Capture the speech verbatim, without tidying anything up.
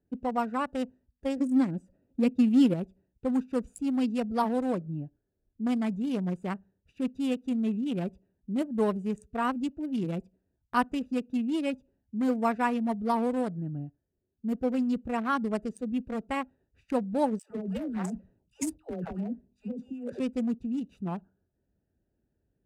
і поважати тих з нас, які вірять, тому що всі ми є благородні. Ми надіємося, що ті, які не вірять, невдовзі справді повірять, а тих, які вірять, ми вважаємо благородними. Ми повинні пригадувати собі про те, що Бог зробив нас істотами, які житимуть вічно.